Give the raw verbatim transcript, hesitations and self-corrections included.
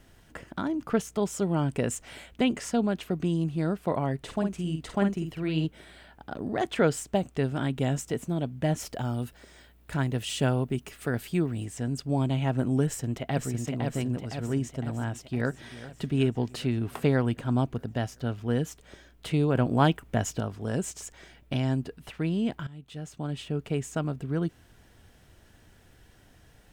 I'm Crystal Sarakas. Thanks so much for being here for our twenty twenty-three uh, retrospective, I guess. It's not a best of kind of show be- for a few reasons. One, I haven't listened to every Listen single to thing that was released in the last year to be able to fairly come up with a best of list. Two, I don't like best of lists. And three, I just want to showcase some of the really